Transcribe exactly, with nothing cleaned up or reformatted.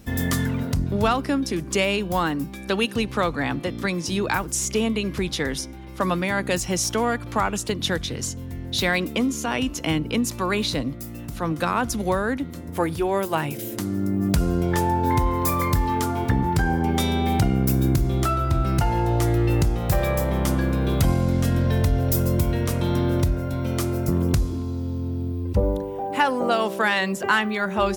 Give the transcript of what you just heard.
Welcome to Day One, the weekly program that brings you outstanding preachers from America's historic Protestant churches, sharing insight and inspiration from God's Word for your life. Hello, friends. I'm your host,